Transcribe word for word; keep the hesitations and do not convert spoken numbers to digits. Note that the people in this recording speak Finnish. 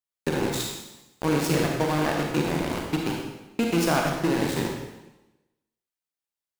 oli siellä kovalla epidemialla. Piti, piti saada työllisyyttä.